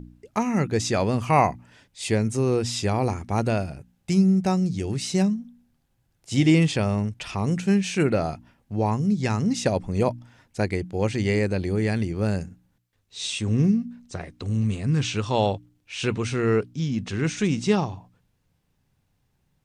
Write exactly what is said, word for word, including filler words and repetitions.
第二个小问号选自小喇叭的叮当邮箱。吉林省长春市的王阳小朋友在给博士爷爷的留言里问：熊在冬眠的时候是不是一直睡觉？